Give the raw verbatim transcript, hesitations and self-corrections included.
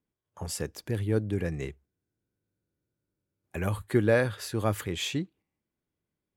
en cette période de l'année. Alors que l'air se rafraîchit,